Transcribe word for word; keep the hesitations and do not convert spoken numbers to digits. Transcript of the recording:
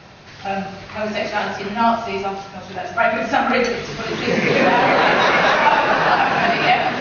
um, homosexuality and the Nazis. I'm not sure that's a very good summary, but it's what it is.